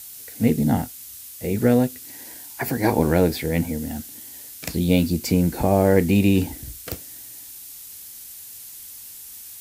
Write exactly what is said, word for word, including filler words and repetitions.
Maybe not. A relic? I forgot what relics are in here, man. It's a Yankee team card. Didi.